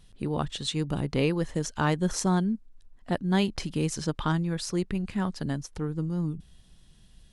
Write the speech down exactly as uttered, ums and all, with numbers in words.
He watches you by day with his eye the sun. At night he gazes upon your sleeping countenance through the moon.